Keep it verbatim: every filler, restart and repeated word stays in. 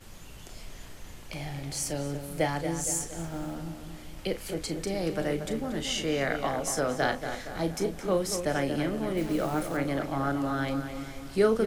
And so that is um, it for today, but I do want to share also that I did post that I am going to be offering an online yoga